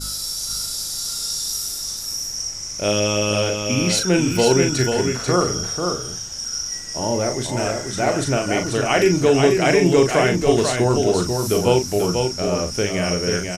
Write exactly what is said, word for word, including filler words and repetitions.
Uh, Eastman, Eastman voted to voted concur. To concur. Oh, that was oh, not that was, that was not made clear. I didn't go look. I didn't go try and pull a scoreboard, the vote board uh, thing out of there.